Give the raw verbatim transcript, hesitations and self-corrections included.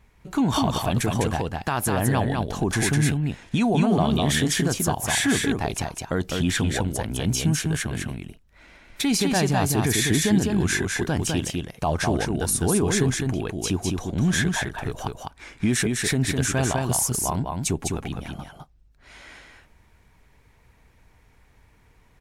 更好的繁殖后代。大自然让我们透支生命，以我们老年时期的早逝为代价，而提升我们在年轻时的生育力。这些代价随着时间的流逝不断积累，导致我们的所有身体部位几乎同时开始退化，于是身体的衰老和死亡就不可避免了。